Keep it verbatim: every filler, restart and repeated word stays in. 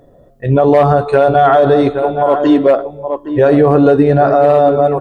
إن الله كان عليكم رقيبا. يا أيها الذين آمنوا